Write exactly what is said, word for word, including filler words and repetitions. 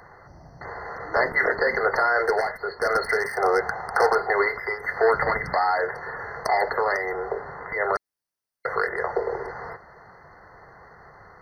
Thank you for taking the time to watch this demonstration of the Cobra's new H H four twenty-five all-terrain G M radio.